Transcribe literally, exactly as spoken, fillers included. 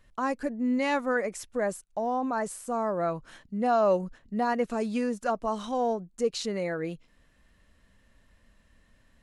I could never express all my sorrow. No, not if I used up a whole dictionary.